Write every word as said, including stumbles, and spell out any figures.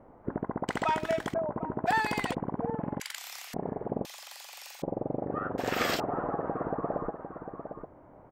Bang lên đâu bang đây.